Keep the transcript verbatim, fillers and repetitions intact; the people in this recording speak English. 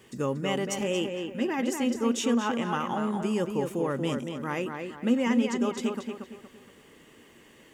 to go meditate. Maybe I just need to go chill out in my own vehicle for a minute, right? Maybe I need to go take a